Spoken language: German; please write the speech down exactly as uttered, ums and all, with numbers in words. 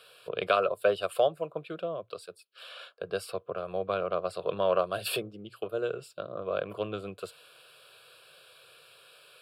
egal auf welcher Form von Computer, ob das jetzt der Desktop oder Mobile oder was auch immer oder meinetwegen die Mikrowelle ist, ja, aber im Grunde sind das